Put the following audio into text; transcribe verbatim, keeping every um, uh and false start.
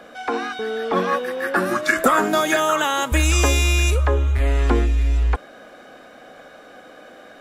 Cuando yo la vi